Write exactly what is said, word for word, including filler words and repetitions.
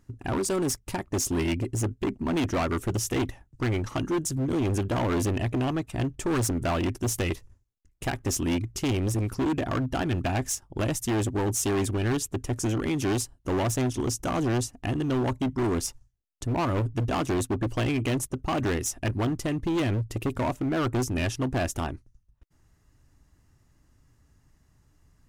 Arizona's Cactus League is a big money driver for the state, bringing hundreds of millions of dollars in economic and tourism value to the state. Cactus League teams include our Diamondbacks, last year's World Series winners, the Texas Rangers, the Los Angeles Dodgers, and the Milwaukee Brewers. Tomorrow, the Dodgers will be playing against the Padres at one ten p m to kick off America's national pastime.